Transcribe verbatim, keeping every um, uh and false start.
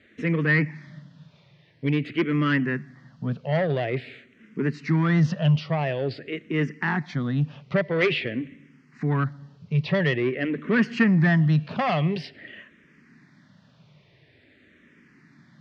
single day. We need to keep in mind that with all life, with its joys and trials, it is actually preparation for eternity. And the question then becomes,